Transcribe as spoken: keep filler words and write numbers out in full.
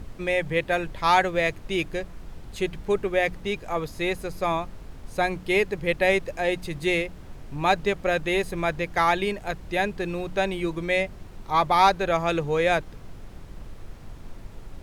मे भेटल ठाढ़ व्यक्तिक छिटपुट व्यक्तिक अवशेषसँ सङ्केत भेटैत अछि जे मध्य प्रदेश मध्यकालीन अत्यन्त नूतन युगमे आबाद रहल होयत।